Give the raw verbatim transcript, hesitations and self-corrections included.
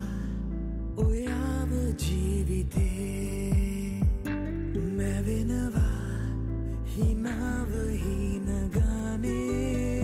ඔයාව ජීවිතේ මැවෙනවා හිනාව හින ගානේ